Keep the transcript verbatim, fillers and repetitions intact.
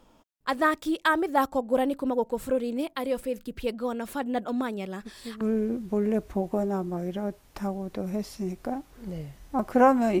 Athaki a mithako ngurani kuma guku bururi-ini ario Faith Kipyegon na Ferdinand Omanyala. 원래 보거나 뭐 이렇다고도 했으니까. 네. 아 그러면